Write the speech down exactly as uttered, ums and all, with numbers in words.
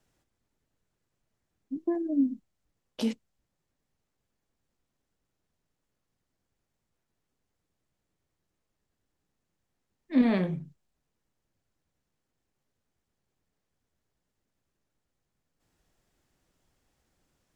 Mm, ¿Qué? Mm,